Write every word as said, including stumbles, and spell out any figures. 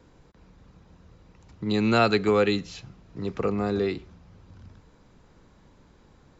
не надо говорить не про налей